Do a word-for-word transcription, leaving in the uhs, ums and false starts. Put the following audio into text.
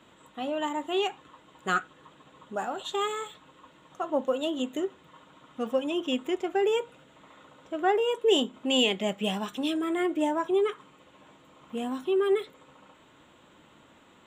Ayo olahraga yuk. Nah, Mbak Osha, kok boboknya gitu? Boboknya gitu, coba lihat. Coba lihat nih. Nih ada biawaknya, mana biawaknya nak? Biawaknya mana?